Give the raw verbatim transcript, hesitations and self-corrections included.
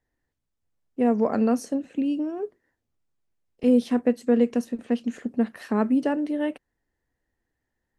Ja, woanders hinfliegen. Ich habe jetzt überlegt, dass wir vielleicht einen Flug nach Krabi dann direkt.